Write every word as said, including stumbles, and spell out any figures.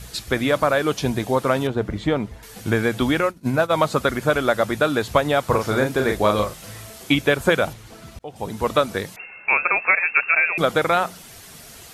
pedía para él ochenta y cuatro años de prisión. Le detuvieron nada más aterrizar en la capital de España, procedente de Ecuador. Y tercera, ojo, importante, Inglaterra